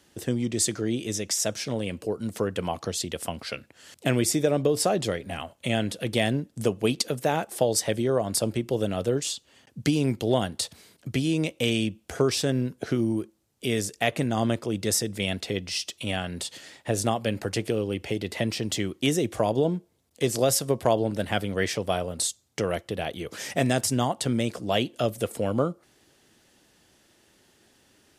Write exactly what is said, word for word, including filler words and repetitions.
with whom you disagree is exceptionally important for a democracy to function. And we see that on both sides right now. And again, the weight of that falls heavier on some people than others. Being blunt, being a person who is economically disadvantaged and has not been particularly paid attention to is a problem, is less of a problem than having racial violence directed at you. And that's not to make light of the former.